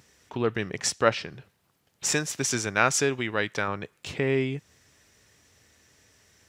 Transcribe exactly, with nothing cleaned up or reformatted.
equilibrium expression. Since this is an acid, we write down K